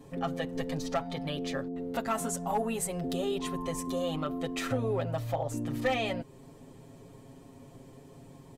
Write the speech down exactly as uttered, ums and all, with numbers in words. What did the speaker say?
of the, the constructed nature. Picasso's always engaged with this game of the true and the false, the vrai and